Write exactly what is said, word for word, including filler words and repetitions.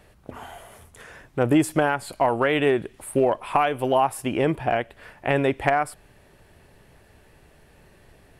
Now these masks are rated for high velocity impact, and they pass